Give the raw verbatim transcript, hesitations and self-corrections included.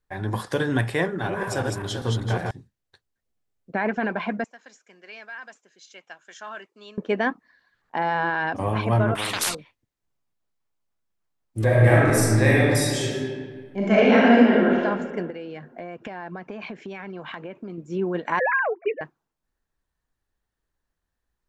يعني بختار المكان على حسب النشاطات بتاعتي. انت عارف انا بحب اسافر اسكندريه بقى، بس في الشتاء في شهر اتنين كده. أه اه، بحب وانا اروحها برضه. قوي. ده جامد اسكندريه بس في الشتاء. انت ايه الاماكن اللي رحتها في اسكندريه، أه كمتاحف يعني وحاجات من دي والقلعه وكده؟